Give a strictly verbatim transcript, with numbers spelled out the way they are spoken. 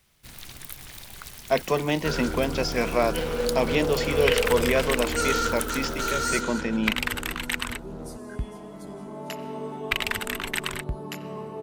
Actualmente se encuentra cerrado, habiendo sido expoliado las piezas artísticas que contenía.